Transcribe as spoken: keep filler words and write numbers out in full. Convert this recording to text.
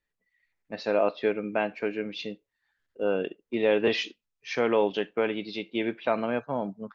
Mesela atıyorum ben çocuğum için e, ileride ş- şöyle olacak, böyle gidecek diye bir planlama yapamam. Bunu